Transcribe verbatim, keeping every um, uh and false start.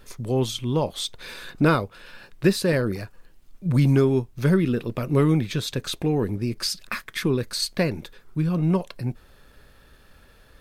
was lost. Now, this area we know very little about. We're only just exploring the ex- actual extent. We are not... En-